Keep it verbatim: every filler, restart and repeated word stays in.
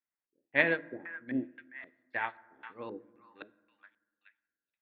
Head of government of South Road.